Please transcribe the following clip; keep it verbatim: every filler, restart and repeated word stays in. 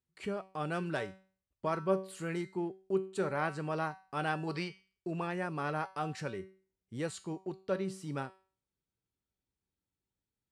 ख्यअनमलाई पर्वत श्रेणीको उच्च राजमला अनामुदी उमायामाला अंशले यसको उत्तरी सीमा